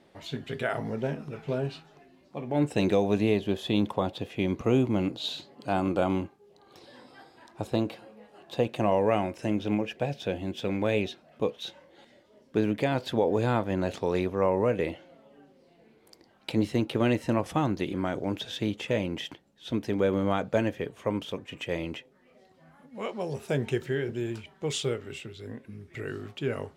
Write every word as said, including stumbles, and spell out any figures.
I seem to get on with it, the place. Well, one thing, over the years we've seen quite a few improvements, and um, I think taken all around things are much better in some ways. But with regard to what we have in Little Hever already, can you think of anything offhand that you might want to see changed? Something where we might benefit from such a change? Well, well I think if you, the bus service was in, improved, you know,